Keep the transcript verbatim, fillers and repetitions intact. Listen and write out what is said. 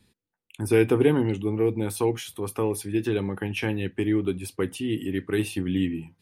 За это время международное сообщество стало свидетелем окончания периода деспотии и репрессий в Ливии.